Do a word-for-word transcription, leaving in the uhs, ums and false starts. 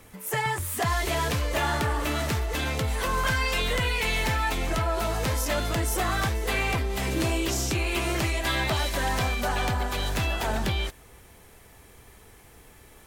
Це занята, мої крила просять висоти, ніщі виновата.